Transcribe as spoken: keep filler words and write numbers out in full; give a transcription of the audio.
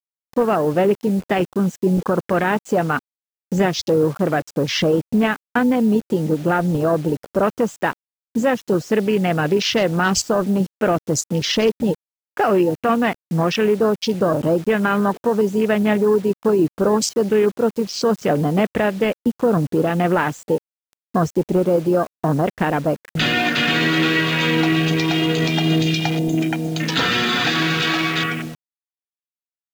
u velikim tajkunskim korporacijama, zašto je u Hrvatskoj šetnja, a ne miting glavni oblik protesta, zašto u Srbiji nema više masovnih protestnih šetnji, kao i o tome može li doći do regionalnog povezivanja ljudi koji prosvjeduju protiv socijalne nepravde i korumpirane vlasti. Most je priredio Omer Karabek.